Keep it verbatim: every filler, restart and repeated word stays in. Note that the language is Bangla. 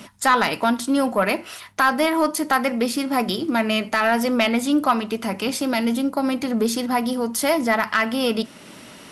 চালায়, কন্টিনিউ করে, তাদের হচ্ছে তাদের বেশিরভাগই মানে তারা যে ম্যানেজিং কমিটি থাকে সেই ম্যানেজিং কমিটির বেশিরভাগই হচ্ছে যারা আগে এডিক্ট